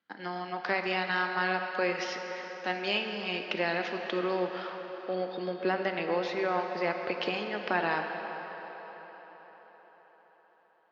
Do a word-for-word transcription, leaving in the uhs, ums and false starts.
No, no caería nada mal, pues también eh, crear a futuro un- como un plan de negocio, aunque sea pequeño, para